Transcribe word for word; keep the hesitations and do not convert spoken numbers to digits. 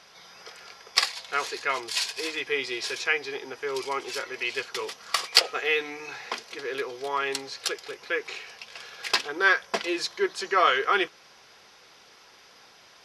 Out it comes, easy peasy. So changing it in the field won't exactly be difficult. Pop that in, give it a little wind, click, click, click, and that is good to go. Only